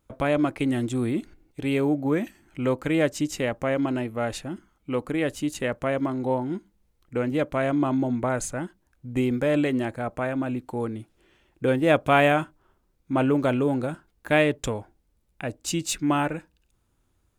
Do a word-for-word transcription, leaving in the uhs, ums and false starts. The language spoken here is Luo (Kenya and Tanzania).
apaya ma Kinyanjui, rie ugwe, lokri achich e apaya ma Naivasha, lokri achich e apaya ma Ngong, donji apaya ma Mombasa, dhi mbele nyaka apaya ma Likoni. Donji apaya ma Lunga Lunga, kaeto achich mar